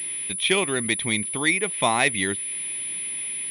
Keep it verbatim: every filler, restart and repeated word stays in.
The children between three to five years